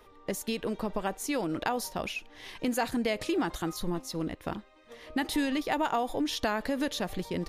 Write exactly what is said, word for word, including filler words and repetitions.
Es geht um Kooperation und Austausch, in Sachen der Klimatransformation etwa. Natürlich aber auch um starke wirtschaftliche Interessen.